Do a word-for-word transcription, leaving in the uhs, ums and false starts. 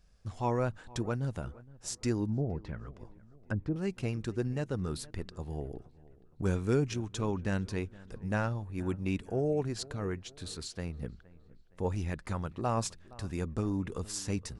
horror to another, still more terrible, until they came to the nethermost pit of all, where Virgil told Dante that now he would need all his courage to sustain him, for he had come at last to the abode of Satan.